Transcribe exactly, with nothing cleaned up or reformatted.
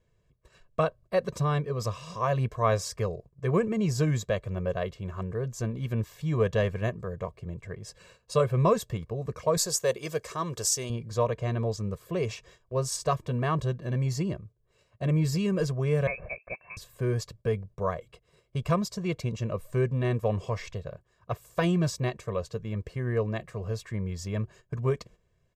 But at the time, it was a highly prized skill. There weren't many zoos back in the mid eighteen hundreds, and even fewer David Attenborough documentaries. So for most people, the closest they'd ever come to seeing exotic animals in the flesh was stuffed and mounted in a museum. And a museum is where his first big break. He comes to the attention of Ferdinand von Hochstetter, a famous naturalist at the Imperial Natural History Museum who'd worked